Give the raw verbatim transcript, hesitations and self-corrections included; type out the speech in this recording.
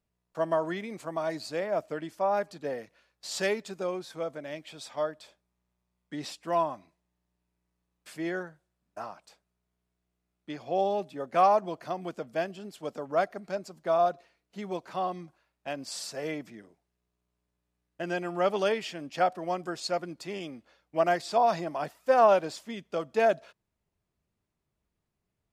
From our reading from Isaiah thirty-five today, say to those who have an anxious heart, be strong, fear not. Behold, your God will come with a vengeance, with a recompense of God. He will come and save you. And then in Revelation chapter one, verse seventeen, when I saw him, I fell at his feet, though dead.